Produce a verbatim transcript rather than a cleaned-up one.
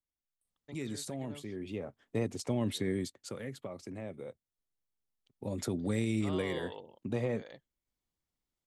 think Yeah, that's the what you're thinking Storm of. series. Yeah, they had the Storm Yeah. series, so Xbox didn't have that. Well, until way later. Oh, They had okay.